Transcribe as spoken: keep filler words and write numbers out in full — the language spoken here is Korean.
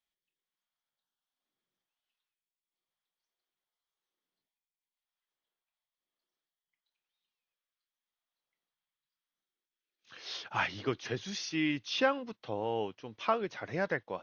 아, 이거 죄수 씨 취향부터 좀 파악을 잘 해야 될 것